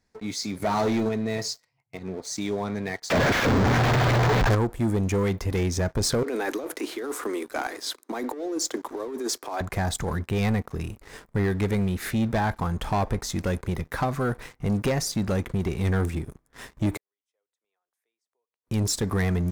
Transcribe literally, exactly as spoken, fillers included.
you see value in this, and we'll see you on the next episode. I hope you've enjoyed today's episode, and I'd love to hear from you guys. My goal is to grow this podcast organically, where you're giving me feedback on topics you'd like me to cover and guests you'd like me to interview. You can reach out to me on Facebook, Instagram, and